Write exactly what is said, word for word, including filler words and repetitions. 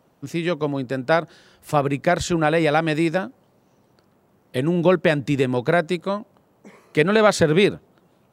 Sencillo como intentar fabricarse una ley a la medida en un golpe antidemocrático que no le va a servir